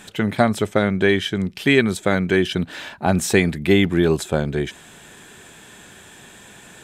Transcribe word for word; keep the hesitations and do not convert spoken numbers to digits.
Cancer Foundation, Cliona's Foundation and Saint Gabriel's Foundation.